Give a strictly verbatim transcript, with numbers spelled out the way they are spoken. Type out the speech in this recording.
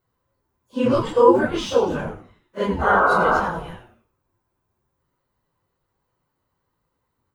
He looked over his shoulder, then back to Natalia.